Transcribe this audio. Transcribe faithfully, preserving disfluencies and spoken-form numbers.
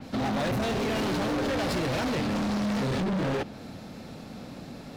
La cabeza de tiranosaurio era así de grande.